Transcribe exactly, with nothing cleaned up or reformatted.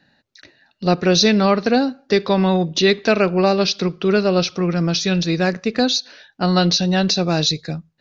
La present ordre té com a objecte regular l'estructura de les programacions didàctiques en l'ensenyança bàsica.